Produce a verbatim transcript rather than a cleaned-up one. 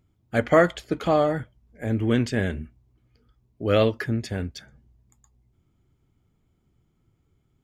I parked the car and went in, well content.